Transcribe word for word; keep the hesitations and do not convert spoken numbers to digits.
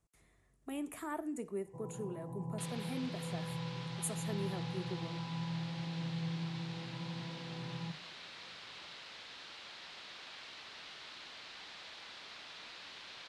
Mae ein car yn digwydd bod rhywle o gwmpas fan hyn bellach, os all hynny helpu o gwbl.